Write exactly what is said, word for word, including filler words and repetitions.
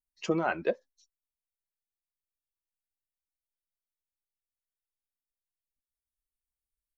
십 초는 안 돼?